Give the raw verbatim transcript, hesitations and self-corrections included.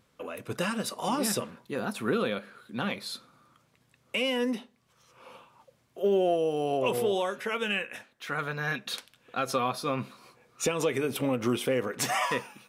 way, but that is awesome. Yeah, yeah that's really a, nice. And oh, a full art Trevenant. Trevenant. That's awesome. Sounds like it's one of Drew's favorites.